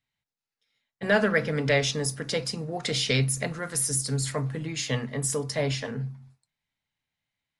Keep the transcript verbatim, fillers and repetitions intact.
Another recommendation is protecting watersheds and river systems from pollution and siltation.